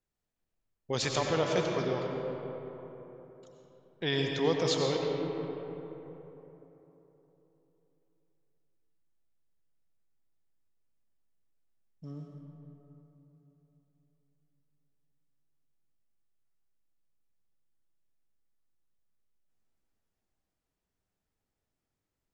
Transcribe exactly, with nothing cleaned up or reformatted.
Ouais, c'était un peu la fête, quoi, dehors. Et toi, ta soirée, du coup? Hmm.